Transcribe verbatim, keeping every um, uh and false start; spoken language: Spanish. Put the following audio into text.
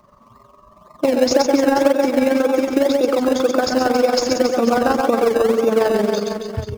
El mensaje recibió noticias de cómo su casa había sido tomada por revolucionarios.